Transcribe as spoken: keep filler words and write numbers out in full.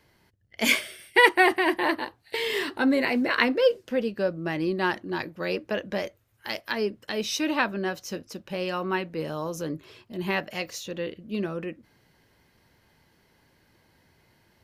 I mean, I, I make pretty good money, not not great, but but I, I, I should have enough to, to pay all my bills and, and have extra to, you know, to